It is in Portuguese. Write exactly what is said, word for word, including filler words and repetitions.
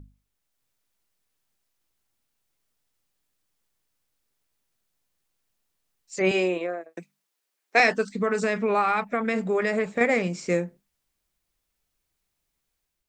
Sim, é. É, tanto que, por exemplo, lá para mergulho é referência.